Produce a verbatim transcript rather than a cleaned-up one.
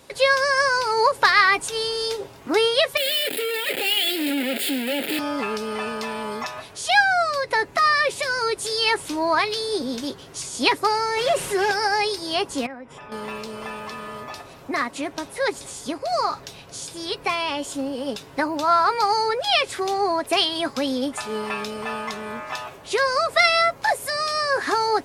就发起为非决定，手的大手接佛力，西风一色也交情。那只不测起火，喜在心，那我谋年初再回京，手分不死后